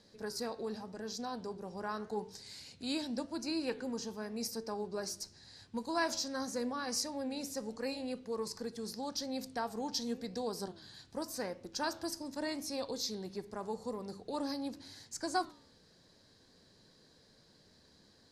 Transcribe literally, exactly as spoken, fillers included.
Працює Ольга Бережна. Доброго ранку. І до подій, якими живе місто та область. Миколаївщина займає сьоме місце в Україні по розкриттю злочинів та врученню підозр. Про це під час прес-конференції очільників правоохоронних органів сказав